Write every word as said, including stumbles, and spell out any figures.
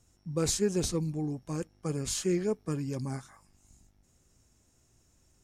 Va ser desenvolupat per a Sega per Yamaha.